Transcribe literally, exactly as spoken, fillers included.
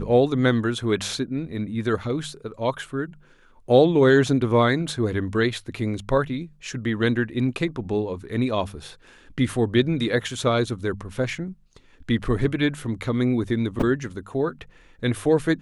all the members who had sitten in either house at Oxford, all lawyers and divines who had embraced the king's party, should be rendered incapable of any office, be forbidden the exercise of their profession, be prohibited from coming within the verge of the court, and forfeit